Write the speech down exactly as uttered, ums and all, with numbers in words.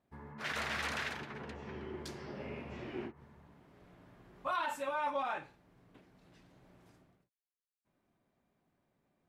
Passe, wagwan!